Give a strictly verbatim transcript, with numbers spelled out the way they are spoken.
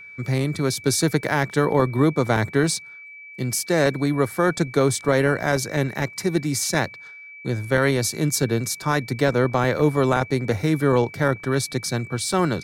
campaign to a specific actor or group of actors. Instead, we refer to Ghostwriter as an activity set, with various incidents tied together by overlapping behavioral characteristics and personas.